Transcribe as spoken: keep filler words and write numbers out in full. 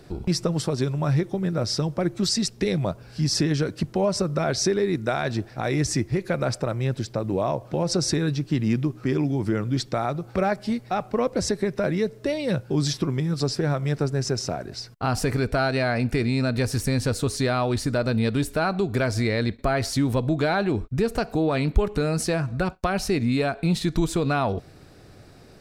Estamos fazendo uma recomendação para que o sistema que seja, que possa dar celeridade a esse recadastramento estadual possa ser adquirido pelo governo do estado para que a própria secretaria tenha os instrumentos, as ferramentas necessárias. A secretária interina de Assistência Social e Cidadania do Estado, Graziele Paz Silva Bugalho, destacou a importância da parceria institucional.